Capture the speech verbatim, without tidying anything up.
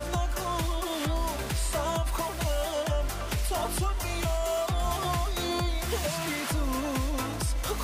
نگو صبر کنم تا تو بیایی.